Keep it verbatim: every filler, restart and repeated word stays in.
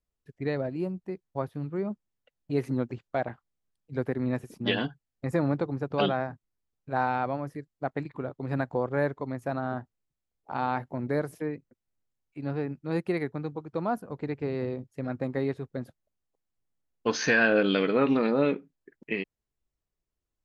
se tira de valiente o hace un ruido y el señor dispara y lo termina asesinando. ya. En ese momento comienza toda Al- la, la, vamos a decir, la película. Comienzan a correr, comienzan a, a esconderse y no sé, no sé, quiere que cuente un poquito más o quiere que se mantenga ahí el suspenso. O sea, la verdad, la verdad.